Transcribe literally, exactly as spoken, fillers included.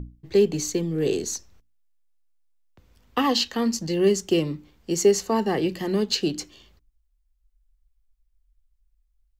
play the same race. Ash counts the race game. He says, "Father, you cannot cheat.